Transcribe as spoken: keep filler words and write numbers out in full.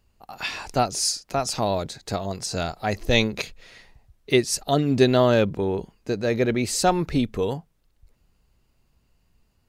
That's that's hard to answer. I think it's undeniable that there are going to be some people